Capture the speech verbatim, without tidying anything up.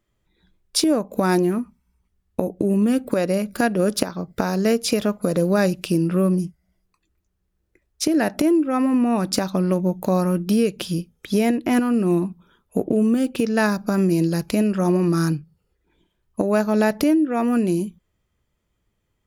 Ci okwanyo oume kwede ka dong ocako pale cito kwede wa i kin romi. Ci latin romo mo ocako lubo koro dyeki pien en onongo oume ki lar pa min latin romo man. Oweko latin romo ni